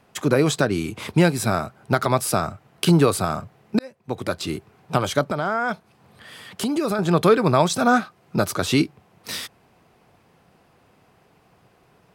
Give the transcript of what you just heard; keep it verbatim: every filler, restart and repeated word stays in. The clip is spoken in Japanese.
宿題をしたり、宮城さん、中松さん、金城さんで僕たち楽しかったな。金城さん家のトイレも直したな。懐かしい。